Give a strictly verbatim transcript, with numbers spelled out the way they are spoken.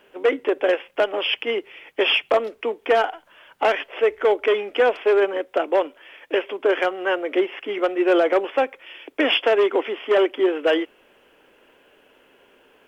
Beite eta ez da noski espantuka hartzeko keinka zeden eta, bon, ez dute janen geizki bandidela gauzak, pestarik ofizialki ez da